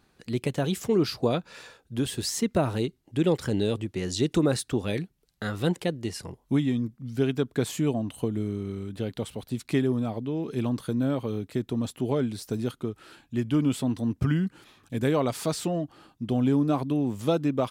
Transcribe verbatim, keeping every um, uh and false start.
Les Qataris font le choix de se séparer de l'entraîneur du P S G, Thomas Tuchel, un vingt-quatre décembre. Oui, il y a une véritable cassure entre le directeur sportif qu'est Leonardo et l'entraîneur qu'est Thomas Tuchel, c'est-à-dire que les deux ne s'entendent plus. Et d'ailleurs, la façon dont Leonardo va débarquer